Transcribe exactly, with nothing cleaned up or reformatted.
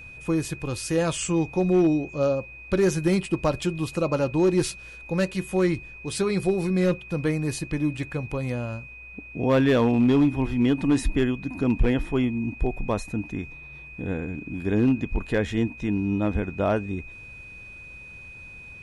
foi esse processo? Como uh, presidente do Partido dos Trabalhadores, como é que foi o seu envolvimento também nesse período de campanha? Olha, o meu envolvimento nesse período de campanha foi um pouco bastante uh, grande, porque a gente, na verdade...